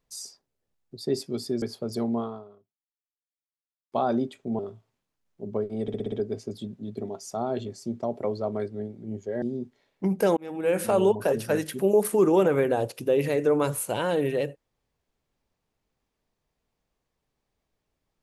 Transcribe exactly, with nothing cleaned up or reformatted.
Não sei se vocês vão fazer uma pá ali, tipo uma, uma banheira dessas de, de hidromassagem, assim, tal, pra usar mais no, no inverno. Então, minha mulher falou, Uma cara, de coisa do fazer tipo tipo. um ofurô, na verdade, que daí já é hidromassagem, já é